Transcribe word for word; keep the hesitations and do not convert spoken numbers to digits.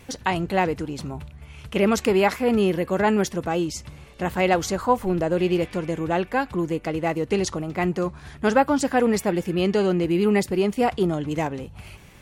a Enclave Turismo. Queremos que viajen y recorran nuestro país. Rafael Ausejo, fundador y director de Ruralca, Club de Calidad de Hoteles con Encanto, nos va a aconsejar un establecimiento donde vivir una experiencia inolvidable.